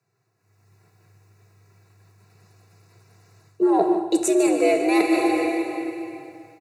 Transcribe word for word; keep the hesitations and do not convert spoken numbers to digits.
もう一年だよね。